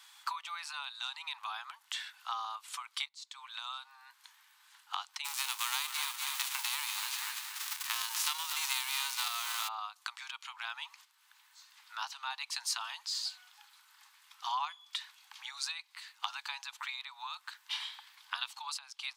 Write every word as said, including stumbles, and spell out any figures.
Kojo is a learning environment uh, for kids to learn uh, things in a variety of different areas. And some of these areas are uh, computer programming, mathematics and science, art, music, other kinds of creative work. And of course, as kids